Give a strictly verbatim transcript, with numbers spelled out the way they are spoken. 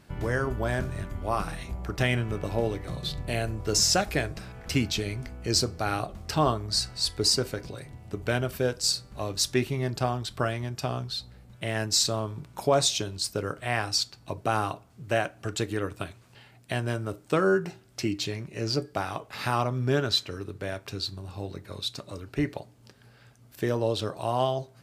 where, when, and why pertaining to the Holy Ghost. And the second teaching is about tongues specifically, the benefits of speaking in tongues, praying in tongues, and some questions that are asked about that particular thing. And then the third teaching is about how to minister the baptism of the Holy Ghost to other people. I feel those are all